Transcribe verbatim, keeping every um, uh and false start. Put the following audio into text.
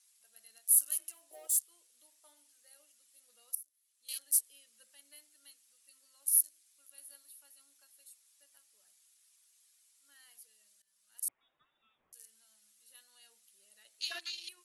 da variedade. Se bem que eu gosto do pão de Deus, do Pingo Doce, e eles, independentemente do Pingo Doce, por vezes eles fazem um café espetacular. Mas, não, acho que não, já não é o que era. E, e o